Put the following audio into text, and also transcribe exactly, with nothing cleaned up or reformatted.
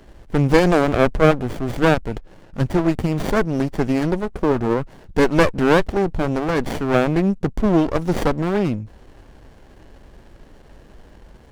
From then on our progress was rapid, until we came suddenly to the end of a corridor that led directly upon the ledge surrounding the pool of the submarine.